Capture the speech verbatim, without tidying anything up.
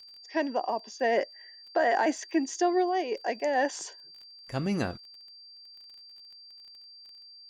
It's kind of the opposite, but I can still relate, I guess. Coming up.